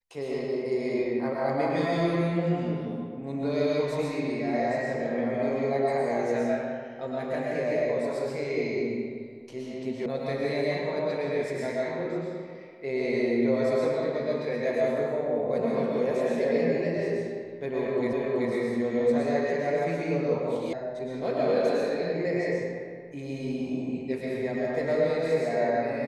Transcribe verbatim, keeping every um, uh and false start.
que eh, a, a mí me abre un mundo de posibilidades y también me abre la cabeza a una cantidad de cosas que, que, que yo no tendría como dentro de mis cálculos. Eh, yo básicamente cuando entré allá fue como, bueno, yo voy a estudiar inglés, pero pues, pues yo no sabía que era filología, sino no, yo voy a estudiar inglés. Y definitivamente la universidad